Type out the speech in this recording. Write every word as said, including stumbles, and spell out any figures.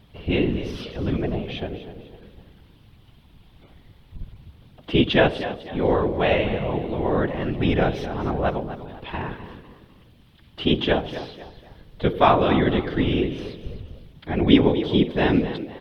His illumination. Teach us your way, O Lord, and lead us on a level path. Teach us to follow your decrees, and we will keep them